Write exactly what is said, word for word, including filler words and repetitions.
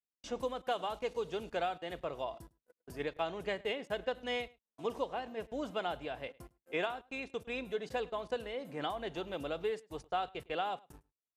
हुकूमत का वाक़े को जुर्म करार देने पर गौर। वज़ीर कानून कहते हैं इस हरकत ने मुल्क को गैर महफूज बना दिया है। इराक की सुप्रीम जुडिशल काउंसिल ने घिनौने जुर्म में मुलव्विस गुस्ताख के खिलाफ